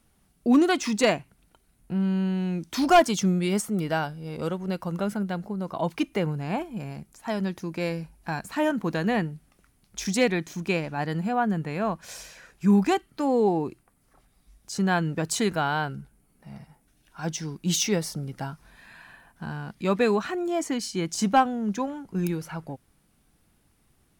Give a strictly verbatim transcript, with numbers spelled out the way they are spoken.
오늘의 주제 음, 두 가지 준비했습니다. 예, 여러분의 건강상담 코너가 없기 때문에 예, 사연을 두 개, 아, 사연보다는 주제를 두 개 마련해왔는데요. 요게 또 지난 며칠간 네, 아주 이슈였습니다. 아, 여배우 한예슬 씨의 지방종 의료 사고.